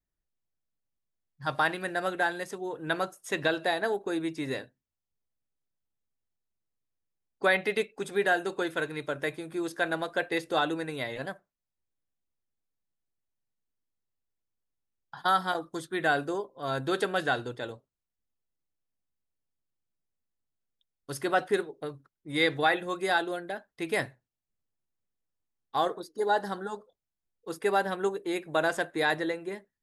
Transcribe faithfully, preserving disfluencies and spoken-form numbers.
हाँ, पानी में नमक डालने से वो नमक से गलता है ना, वो कोई भी चीज है। क्वांटिटी कुछ भी डाल दो कोई फर्क नहीं पड़ता है, क्योंकि उसका नमक का टेस्ट तो आलू में नहीं आएगा ना। हाँ हाँ, कुछ भी डाल दो, अ, दो चम्मच डाल दो चलो। उसके बाद फिर अ, ये बॉइल्ड हो गया आलू अंडा, ठीक है। और उसके बाद हम लोग उसके बाद हम लोग एक बड़ा सा प्याज लेंगे।